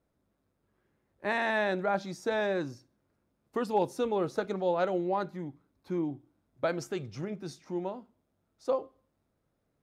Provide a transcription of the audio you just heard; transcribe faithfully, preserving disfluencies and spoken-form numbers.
And Rashi says, first of all, it's similar. Second of all, I don't want you to, by mistake, drink this truma. So